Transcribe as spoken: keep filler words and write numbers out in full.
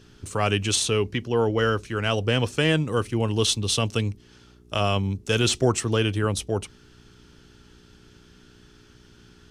Friday, just so people are aware if you're an Alabama fan or if you want to listen to something um, that is sports related here on Sports.